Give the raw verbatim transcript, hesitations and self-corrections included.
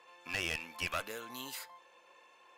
nejen divadelních,